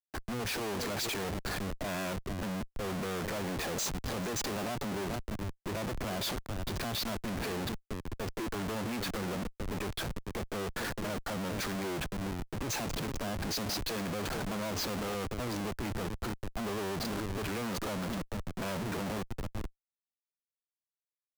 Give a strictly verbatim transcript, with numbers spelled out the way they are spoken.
no shows last year uh, for the driving tests. So basically what happened is we have a class, the class not being filled, because people don't need to fill them to get their permit renewed. This has to be back and sustainable, and also there are thousands of people on the roads with Lyn's permit. Uh, we don't have